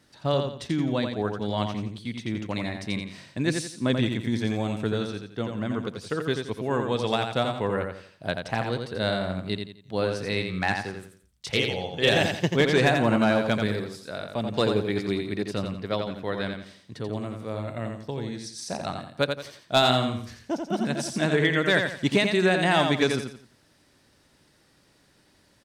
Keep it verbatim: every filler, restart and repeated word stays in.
Hub two whiteboards will launch in Q two twenty nineteen. And this might be a confusing one for those that don't remember, but the Surface, before it was a laptop or a, a tablet, uh, it was a massive table. Yeah. We actually had one in my old company that was uh, fun to play with because we, we did some development for them until one of uh, our employees sat on it. But um, that's neither here nor there. You can't do that now because